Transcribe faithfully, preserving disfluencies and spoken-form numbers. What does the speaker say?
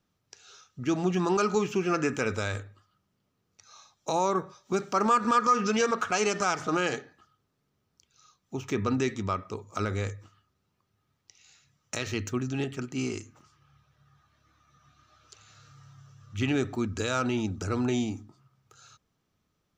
जो मुझ मंगल को भी सूचना देता रहता है, और वह परमात्मा तो इस दुनिया में खड़ा ही रहता है हर समय। उसके बंदे की बात तो अलग है। ऐसे थोड़ी दुनिया चलती है, जिनमें कोई दया नहीं, धर्म नहीं,